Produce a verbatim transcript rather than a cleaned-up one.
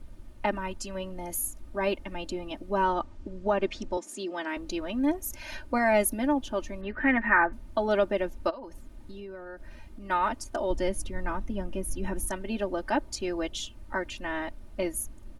am I doing this right? Am I doing it well? What do people see when I'm doing this? Whereas middle children, you kind of have a little bit of both. You're not the oldest, you're not the youngest, you have somebody to look up to, which Archana is